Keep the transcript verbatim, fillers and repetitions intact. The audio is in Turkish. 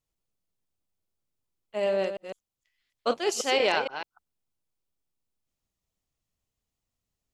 Evet. O da şey ya